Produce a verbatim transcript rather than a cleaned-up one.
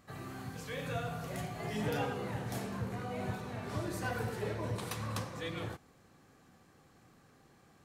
Stranger, Peter. How is that a table? Zeno.